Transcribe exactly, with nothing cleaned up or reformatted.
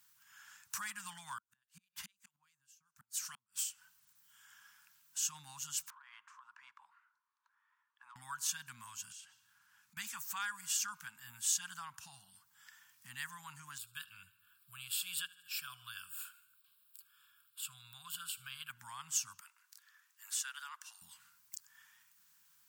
Pray to the Lord that he take away the serpents from us. So Moses prayed for the people. And the Lord said to Moses, make a fiery serpent and set it on a pole, and everyone who is bitten, when he sees it, shall live. So Moses made a bronze serpent and set it on a pole.